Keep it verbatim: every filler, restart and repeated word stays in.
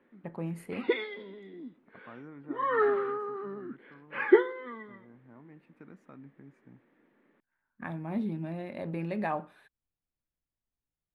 Pra conhecer. Rapaz, eu já tô realmente interessado em conhecer. Ah, imagino, é, é bem legal.